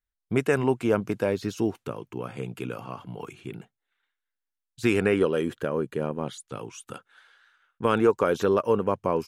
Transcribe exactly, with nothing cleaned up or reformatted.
Miten lukijan pitäisi suhtautua henkilöhahmoihin? Siihen ei ole yhtä oikeaa vastausta, vaan jokaisella on vapaus